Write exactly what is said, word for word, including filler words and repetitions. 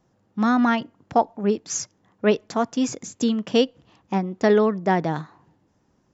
Marmite Pork Ribs Red Tortoise Steamed Cake and Telur Dadah